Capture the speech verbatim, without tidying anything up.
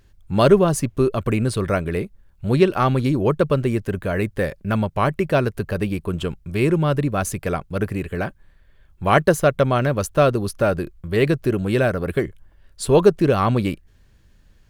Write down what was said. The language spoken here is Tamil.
மறுவாசிப்பு அப்படின்னு சொல்றாங்களே, முயல் ஆமையை ஓட்டப்பந்தயத்திற்கு அழைத்த நம்ம பாட்டி காலத்து கதையை கொஞ்சம் வேறு மாதிரி வாசிக்கலாம் வருகிறீர்களா. வாட்டசாட்டமான வஸ்தாது உஸ்தாது வேகத்திரு முயலார் அவர்கள் சோகத்திரு ஆமையை